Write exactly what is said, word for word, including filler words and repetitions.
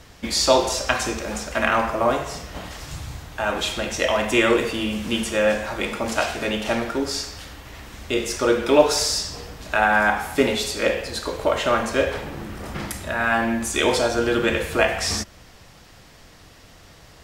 Use salts, acid and alkalis, uh, which makes it ideal if you need to have it in contact with any chemicals. It's got a gloss uh, finish to it, so it's got quite a shine to it, and it also has a little bit of flex.